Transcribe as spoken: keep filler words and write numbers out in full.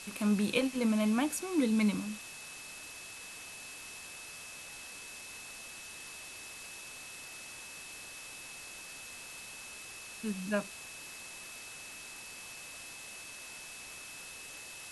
كان بيقل من الماكسيموم للمينيموم. بالظبط.